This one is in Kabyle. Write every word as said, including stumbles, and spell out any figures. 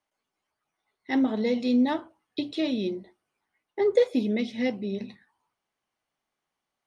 Ameɣlal inna i Kayin: Anda-t gma-k Habil?